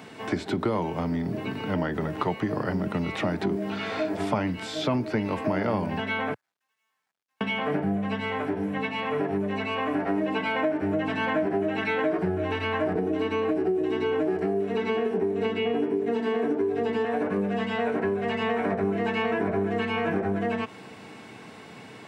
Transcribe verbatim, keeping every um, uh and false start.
Is to go. I mean, am I going to copy or am I going to try to find something of my own?